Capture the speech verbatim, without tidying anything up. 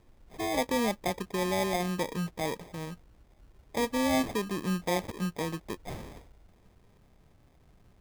looking at particular line the installation. Everyone should be impressed in politics.